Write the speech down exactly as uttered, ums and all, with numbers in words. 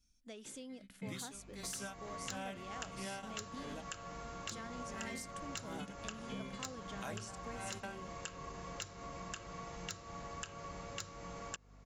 They sing it for husbands or somebody else, maybe. Johnny's eyes twinkled and he apologized gracefully.